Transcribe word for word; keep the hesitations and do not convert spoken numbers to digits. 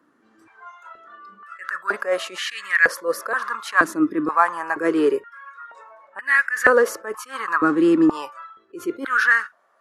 Это горькое ощущение росло с каждым часом пребывания на галере. Она оказалась потеряна во времени, и теперь уже